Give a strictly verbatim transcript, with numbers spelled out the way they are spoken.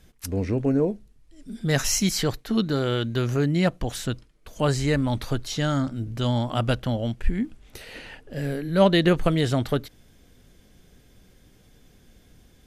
Bonjour Bruno. Merci surtout de, de venir pour ce troisième entretien dans À bâton rompu. Euh, lors des deux premiers entretiens,